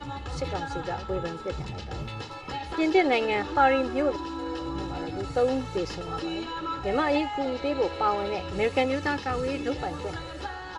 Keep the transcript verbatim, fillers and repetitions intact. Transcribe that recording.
စစ်ကောင်စီကဝေဖန်ပြစ်တင်လိုက်ပါတယ်။ပြင်သစ်နိုင်ငံပါရီမြို့မှာလူသုံးဒေဆုံးပါပါတယ်။မြန်မာအရေးကူပေးဖို့ပါဝင်တဲ့ American မျိုးသားကာကွယ်ရေးလုပ်ပိုင်ခွင့်